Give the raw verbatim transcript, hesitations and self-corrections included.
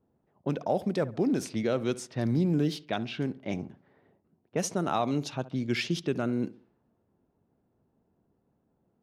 Und auch mit der Bundesliga wird es terminlich ganz schön eng. Gestern Abend hat die Geschichte dann